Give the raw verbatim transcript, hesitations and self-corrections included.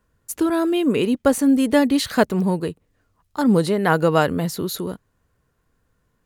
Restaurant میں میری پسندیدہ ڈش ختم ہو گئی اور مجھے ناگوار محسوس ہوا۔